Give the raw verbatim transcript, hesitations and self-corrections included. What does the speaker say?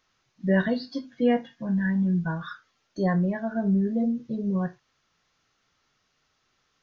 Berichtet wird von einem Bach, der mehrere Mühlen im Nord